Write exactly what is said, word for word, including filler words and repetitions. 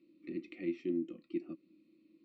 education dot github